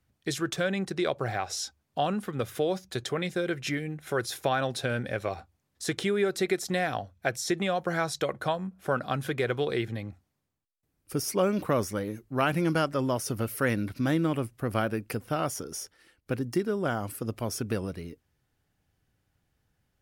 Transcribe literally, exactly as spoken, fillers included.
is returning to the Opera House, on from the fourth to twenty-third of June for its final term ever. Secure your tickets now at sydney opera house dot com for an unforgettable evening. For Sloane Crosley, writing about the loss of a friend may not have provided catharsis, but it did allow for the possibility.